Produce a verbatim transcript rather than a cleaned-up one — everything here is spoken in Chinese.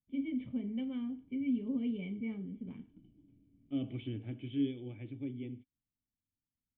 就是纯的吗？就是油和盐这样子是吧？呃，不是，它就是我还是会腌。